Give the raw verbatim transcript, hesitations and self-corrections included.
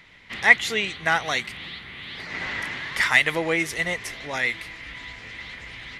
Actually, not like kind of a ways in it, like